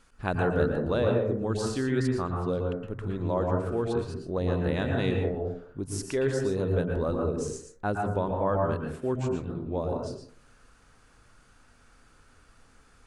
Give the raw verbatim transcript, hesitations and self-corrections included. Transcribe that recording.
Had there been delay, the more serious conflict between larger forces, land and naval, would scarcely have been bloodless, as the bombardment fortunately was.